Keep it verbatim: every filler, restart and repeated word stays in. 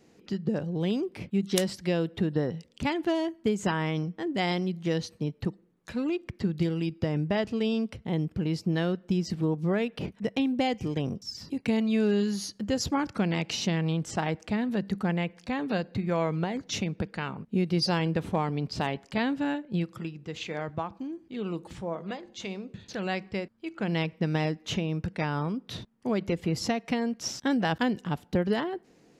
to the link, you just go to the Canva design and then you just need to click to delete the embed link, and please note this will break the embed links. You can use the Smart Connection inside Canva to connect Canva to your MailChimp account. You design the form inside Canva, you click the share button, you look for MailChimp, select it, you connect the MailChimp account, wait a few seconds, and after that